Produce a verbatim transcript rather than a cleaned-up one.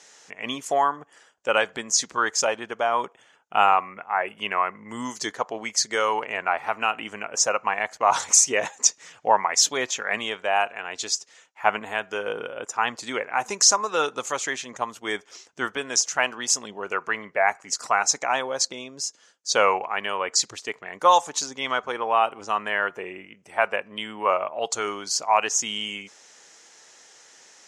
in any form that I've been super excited about. Um, I, you know, I moved a couple weeks ago and I have not even set up my Xbox yet or my Switch or any of that. And I just haven't had the time to do it. I think some of the, the frustration comes with, there have been this trend recently where they're bringing back these classic iOS games. So I know like Super Stickman Golf, which is a game I played a lot. It was on there. They had that new, uh, Alto's Odyssey